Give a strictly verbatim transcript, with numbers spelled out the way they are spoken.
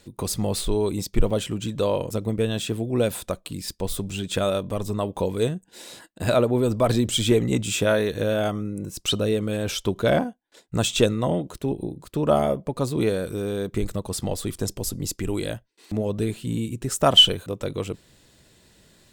kosmosu, inspirować ludzi do zagłębiania się w ogóle w taki sposób życia bardzo naukowy, ale mówiąc bardziej przyziemnie, dzisiaj e, sprzedajemy sztukę naścienną, która pokazuje piękno kosmosu i w ten sposób inspiruje młodych i, i tych starszych do tego, żeby